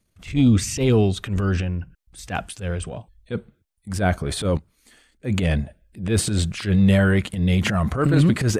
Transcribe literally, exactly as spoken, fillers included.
two sales conversion steps there as well. Yep, exactly. So again, this is generic in nature on purpose mm-hmm. because